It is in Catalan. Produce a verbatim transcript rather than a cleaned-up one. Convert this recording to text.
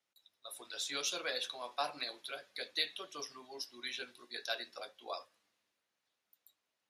La fundació serveix com a part neutra que té tots els núvols d'origen propietari intel·lectual.